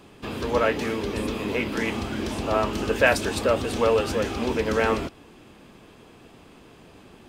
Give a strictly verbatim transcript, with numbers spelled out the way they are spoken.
For what I do in, in Hatebreed, um, for the faster stuff as well as like moving around.